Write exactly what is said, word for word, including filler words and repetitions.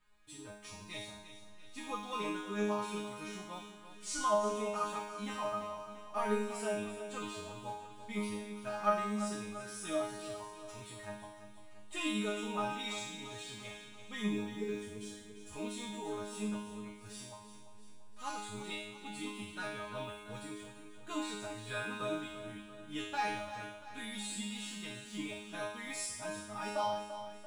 新的重建项目。经过多年的规划设计和施工，世贸中心大厦一号大楼二零一三年正式完工，并且在二零一四年的四月二十七号重新开放。这一个充满历史意义的事件，为纽约的城市重新注入了新的活力和希望。它的重建不仅仅代表了美国精神，更是在人文领域也代表着对于袭击事件的纪念，还有对于死难者的哀悼。